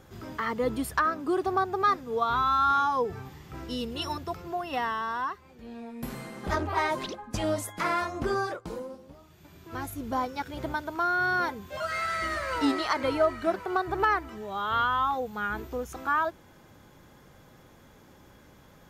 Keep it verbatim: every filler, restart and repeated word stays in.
Ada jus anggur teman-teman. Wow, ini untukmu ya. Tempat jus anggur. Masih banyak nih teman-teman. Ini ada yogurt teman-teman. Wow, mantul sekali.